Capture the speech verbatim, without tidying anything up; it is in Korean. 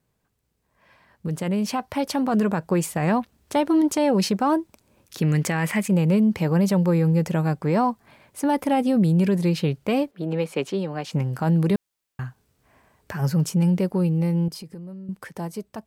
문자는 샵 팔천 번으로 받고 있어요. 짧은 문자에 오십 원, 긴 문자와 사진에는 백 원의 정보 이용료 들어가고요. 스마트 라디오 미니로 들으실 때 미니 메시지 이용하시는 건 무료입니다. 방송 진행되고 있는 지금은 그다지 딱